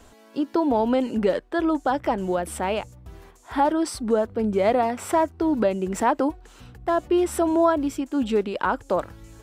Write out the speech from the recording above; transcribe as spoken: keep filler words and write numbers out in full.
Itu momen gak terlupakan buat saya. Harus buat penjara satu banding satu, tapi semua di situ jadi aktor.